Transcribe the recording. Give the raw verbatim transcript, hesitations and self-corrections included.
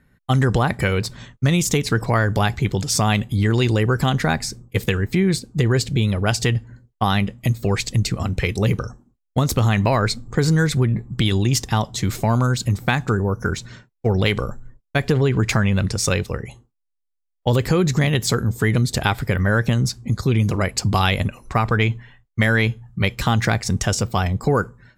Under black codes, many states required black people to sign yearly labor contracts. If they refused, they risked being arrested, fined, and forced into unpaid labor. Once behind bars, prisoners would be leased out to farmers and factory workers for labor, effectively returning them to slavery. While the codes granted certain freedoms to African Americans, including the right to buy and own property, marry, make contracts, and testify in court,